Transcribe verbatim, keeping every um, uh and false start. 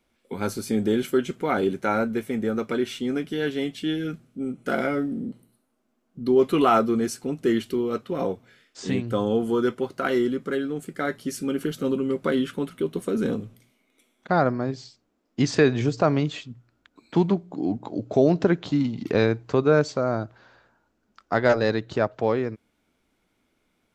O raciocínio deles foi tipo, ah, ele tá defendendo a Palestina que a gente tá do outro lado nesse contexto atual. Sim. Então eu vou deportar ele pra ele não ficar aqui se manifestando no meu país contra o que eu tô fazendo. Cara, mas isso é justamente tudo o, o contra que é toda essa a galera que apoia